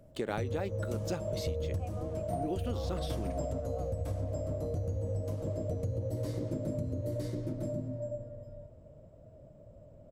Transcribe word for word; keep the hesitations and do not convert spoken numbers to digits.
کِراے جاے کۭژاہ وسیع چھِ مےٚ اوس نہٕ زانٛہہ سوٗنٛچمُت.